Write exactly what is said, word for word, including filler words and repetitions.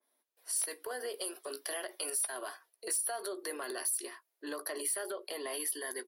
Se puede encontrar en Sabah, estado de Malasia, localizado en la isla de